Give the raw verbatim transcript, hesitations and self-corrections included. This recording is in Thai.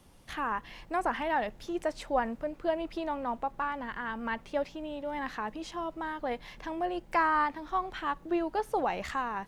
ค่ะนอกจากให้เราเดี๋ยวพี่จะชวนเพื่อนๆพี่ๆน้องๆป้าๆนะอามาเที่ยวที่นี่ด้วยนะคะพี่ชอบมากเลยทั้งบริการทั้งห้องพักวิวก็สวยค่ะ